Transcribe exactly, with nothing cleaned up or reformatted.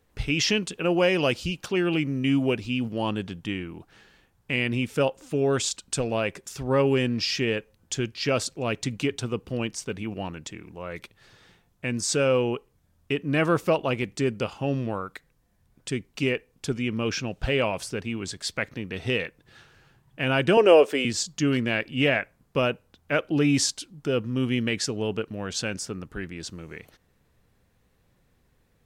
patient in a way. Like, he clearly knew what he wanted to do, and he felt forced to like throw in shit to just like to get to the points that he wanted to, like, and so it never felt like it did the homework to get to the emotional payoffs that he was expecting to hit. And I don't know if he's doing that yet, but at least the movie makes a little bit more sense than the previous movie.